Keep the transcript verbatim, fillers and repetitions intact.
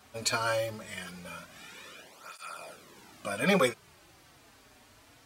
time. And uh, uh, but anyway.